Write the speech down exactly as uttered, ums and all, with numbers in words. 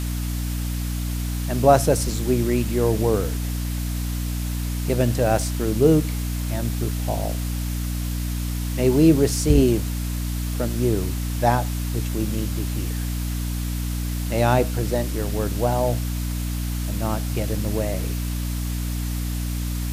And bless us as we read your word, given to us through Luke and through Paul. May we receive from you that which we need to hear. May I present your word well and not get in the way.